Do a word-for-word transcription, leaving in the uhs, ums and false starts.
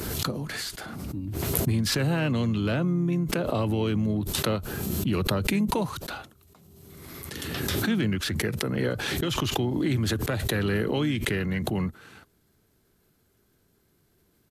rakkaudesta, niin sehän on lämmintä avoimuutta jotakin kohtaan. Hyvin yksinkertainen. Ja joskus kun ihmiset pähkäilee oikein niin kuin